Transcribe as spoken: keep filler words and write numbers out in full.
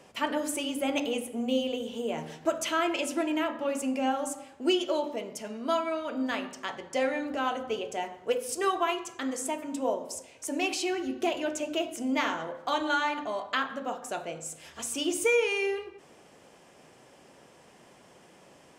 Panto season is nearly here, but time is running out, boys and girls. We open tomorrow night at the Durham Gala Theatre with Snow White and the Seven Dwarfs, so make sure you get your tickets now, online or at the box office. I'll see you soon!